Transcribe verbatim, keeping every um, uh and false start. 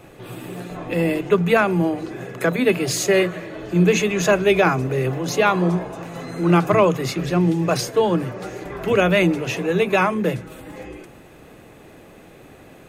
Eh, dobbiamo capire che se invece di usare le gambe usiamo una protesi, usiamo un bastone, pur avendocele le gambe,